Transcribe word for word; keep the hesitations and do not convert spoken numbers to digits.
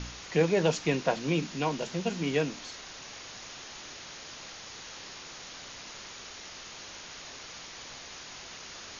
Creo que doscientos mil, no, doscientos millones.